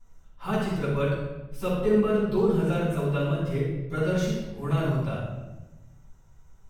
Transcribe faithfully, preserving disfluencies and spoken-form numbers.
हा चित्रपट सप्टेंबर दोन हजार चौदा मध्ये प्रदर्शित होणार होता.